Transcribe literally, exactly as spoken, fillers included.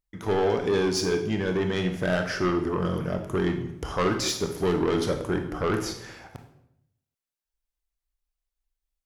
cool is that, you know, they manufacture their own upgrade parts, the Floyd Rose upgrade parts.